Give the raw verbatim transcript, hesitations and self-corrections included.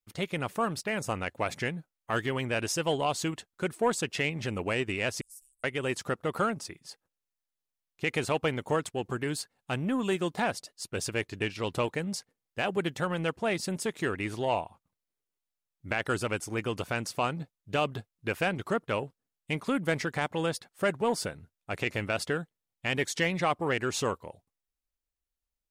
have taken a firm stance on that question, arguing that a civil lawsuit could force a change in the way the S E C regulates cryptocurrencies. Kik is hoping the courts will produce a new legal test specific to digital tokens that would determine their place in securities law. Backers of its legal defense fund, dubbed Defend Crypto, include venture capitalist Fred Wilson, a Kik investor, and exchange operator Circle.